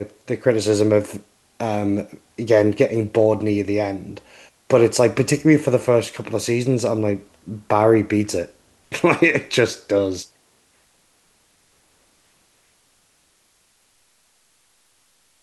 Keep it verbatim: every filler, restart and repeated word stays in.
the criticism of um, again getting bored near the end, but it's like particularly for the first couple of seasons, I'm like Barry beats it. It just does.